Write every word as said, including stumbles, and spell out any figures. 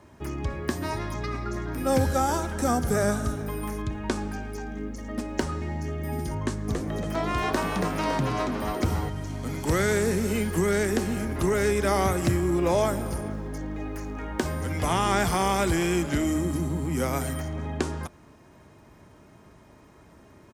No God compares. And great, great, great are you, Lord. And my hallelujah.